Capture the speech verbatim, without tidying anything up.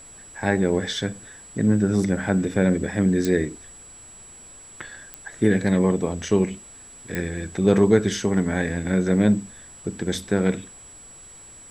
حاجة وحشة إن أنت تظلم حد، فعلا بيبقى حمل زايد. أحكي لك أنا برضو عن شغل، آه، تدرجات الشغل معايا. يعني أنا زمان كنت بشتغل